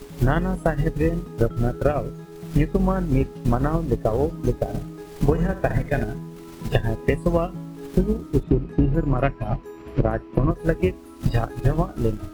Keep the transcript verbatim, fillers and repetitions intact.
नानासाहेब रघुनाथराव ᱧᱩᱛᱩᱢᱟᱱ ᱢᱤᱫ ᱢᱟᱱᱟᱣ ᱞᱮᱠᱟᱣ ᱞᱮᱠᱟ ᱵᱚᱭᱦᱟ ᱛᱟᱦᱮᱸ ᱠᱟᱱᱟ ᱡᱟᱦᱟᱸ ᱯᱮᱥᱣᱟ ᱥᱩᱫᱩ ᱩᱥᱩᱞ ᱩᱭᱦᱟᱹᱨ ᱢᱟᱨᱟᱴᱷᱟ ᱨᱟᱡᱽ ᱯᱚᱱᱚᱛ ᱞᱟᱹᱜᱤᱫ ᱡᱷᱟᱜ ᱡᱷᱟᱣᱟᱜ ᱞᱮᱱᱟ।